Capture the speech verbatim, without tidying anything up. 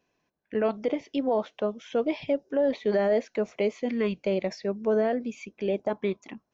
Londres y Boston son ejemplos de ciudades que ofrecen la integración modal bicicleta-metro.